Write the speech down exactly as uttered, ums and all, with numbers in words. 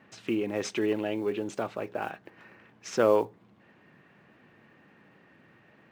philosophy and history and language and stuff like that. So